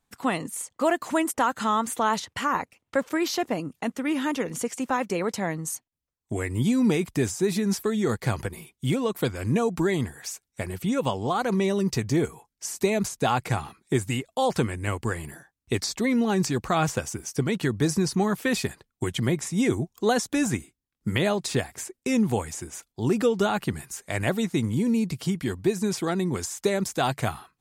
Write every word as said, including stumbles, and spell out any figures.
Quince. Go to quince.com slash pack for free shipping and three sixty-five day returns. When you make decisions for your company, you look for the no-brainers. And if you have a lot of mailing to do, Stamps dot com is the ultimate no-brainer. It streamlines your processes to make your business more efficient, which makes you less busy. Mail checks, invoices, legal documents, and everything you need to keep your business running with Stamps dot com.